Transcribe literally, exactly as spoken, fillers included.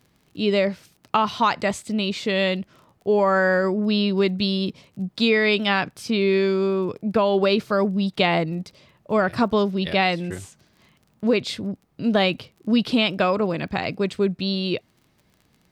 either a hot destination, or we would be gearing up to go away for a weekend or a couple of weekends, yeah, which like we can't go to Winnipeg, which would be